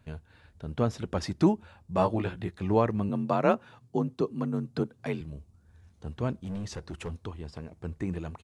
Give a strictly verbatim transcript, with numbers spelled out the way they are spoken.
Ya. Tuan-tuan, selepas itu barulah dia keluar mengembara untuk menuntut ilmu. Tuan-tuan, ini satu contoh yang sangat penting dalam